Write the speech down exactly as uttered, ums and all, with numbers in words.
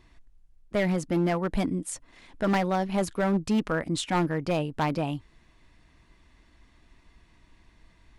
There has been no repentance, but my love has grown deeper and stronger day by day.